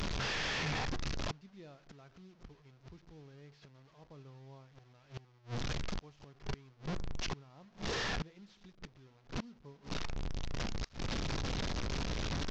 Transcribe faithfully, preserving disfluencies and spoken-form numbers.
Som de bliver lagt ud på en push-pull leg, som en upper lower eller en brystryk på en under arm. Hvad end split det bliver lagt ud på,